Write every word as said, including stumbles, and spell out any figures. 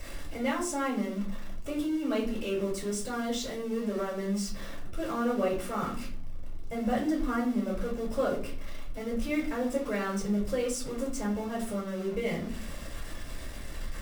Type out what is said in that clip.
And now Simon, thinking he might be able to astonish and move the Romans, put on a white frock, and buttoned upon him a purple cloak, and appeared out of the ground in the place where the temple had formerly been.